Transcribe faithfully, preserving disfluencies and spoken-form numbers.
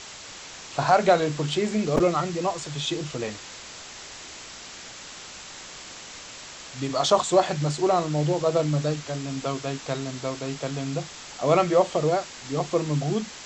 فهرجع للبورشيزنج اقول له انا عندي نقص في الشيء الفلاني. بيبقى شخص واحد مسؤول عن الموضوع بدل ما ده يتكلم ده وده يتكلم ده وده يتكلم ده. اولا بيوفر وقت، بيوفر مجهود،